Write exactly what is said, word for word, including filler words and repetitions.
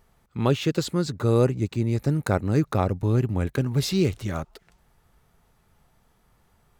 معیشتس منٛز غیر یقینیتن کرنٲوۍ کارٕبارۍ مٲلکن وسیع احتیاط ۔